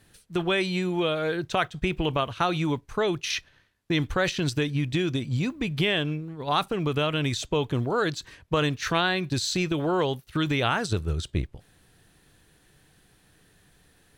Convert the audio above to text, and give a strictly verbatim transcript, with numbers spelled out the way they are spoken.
the way you uh, talk to people about how you approach the impressions that you do, that you begin often without any spoken words, but in trying to see the world through the eyes of those people.